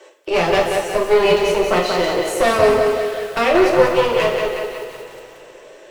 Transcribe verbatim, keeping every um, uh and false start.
Yeah, that's a really interesting question. So I was working at